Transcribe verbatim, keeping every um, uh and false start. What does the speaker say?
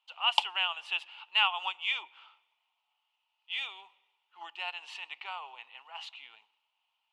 to us around and says, now I want you, you who are dead in sin, to go and, and rescue and